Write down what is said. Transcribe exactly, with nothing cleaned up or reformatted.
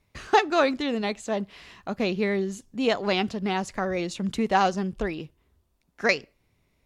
I'm going through the next one. Okay, here's the Atlanta NASCAR race from two thousand three. Great.